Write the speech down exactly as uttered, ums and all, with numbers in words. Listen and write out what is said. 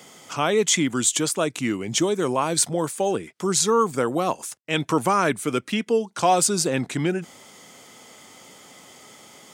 High achievers just like you enjoy their lives more fully, preserve their wealth, and provide for the people, causes, and community.